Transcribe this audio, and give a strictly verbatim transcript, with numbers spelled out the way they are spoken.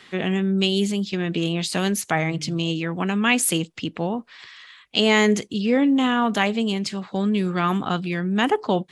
You're an amazing human being. You're so inspiring to me. You're one of my safe people. And you're now diving into a whole new realm of your medical